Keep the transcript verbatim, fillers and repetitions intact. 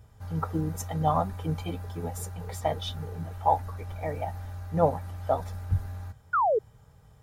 Includes a non-contiguous extension in the Fall Creek area, north of Felton.